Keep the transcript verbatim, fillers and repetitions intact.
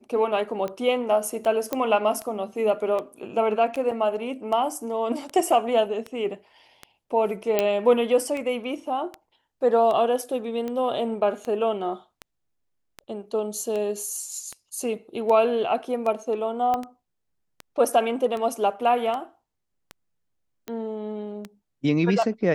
que bueno, hay como tiendas y tal, es como la más conocida, pero la verdad que de Madrid más no, no te sabría decir, porque bueno, yo soy de Ibiza, pero ahora estoy viviendo en Barcelona. Entonces, sí, igual aquí en Barcelona, pues también tenemos la playa. mm, Y en pues la- Ibiza, ¿qué hay?